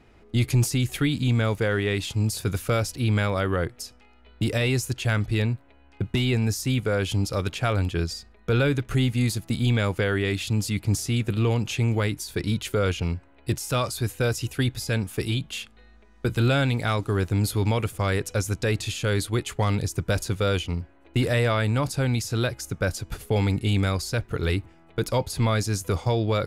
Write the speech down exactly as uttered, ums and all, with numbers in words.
You can see three email variations for the first email I wrote. The A is the champion, the B and the C versions are the challengers. Below the previews of the email variations, you can see the launching weights for each version. It starts with thirty-three percent for each, but the learning algorithms will modify it as the data shows which one is the better version. The A I not only selects the better performing email separately, but optimizes the whole workflow